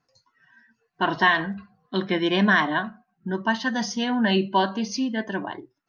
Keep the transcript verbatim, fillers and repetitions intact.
Per tant, el que direm ara no passa de ser una hipòtesi de treball.